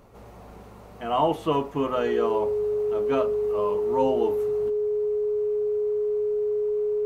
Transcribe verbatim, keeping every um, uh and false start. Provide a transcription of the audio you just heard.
And I also put a, uh, I've got a roll of